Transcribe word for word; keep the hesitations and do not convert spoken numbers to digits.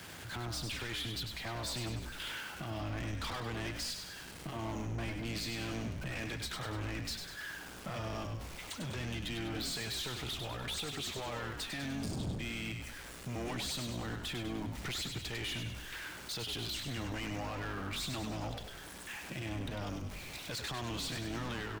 concentrations of calcium uh, in carbonates, um, magnesium, and its carbonates. Uh, then you do is say surface water. Surface water tends to be more similar to precipitation, such as you know rainwater or snow melt. And um, as Colin was saying earlier,